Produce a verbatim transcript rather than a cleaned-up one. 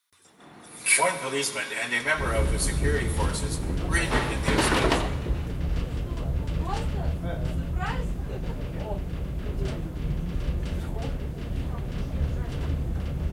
One policeman and a member of the security forces were injured in the explosion.